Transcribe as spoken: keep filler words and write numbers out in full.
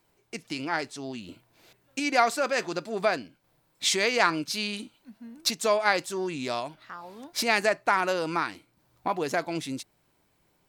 一定要注意。医疗设备股的部分，血氧机这周要注意哦。好，现在在大热卖，我不会再讲新